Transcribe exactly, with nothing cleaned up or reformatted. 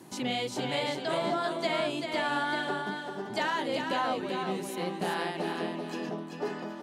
しめしめと思っていた誰かを許せたら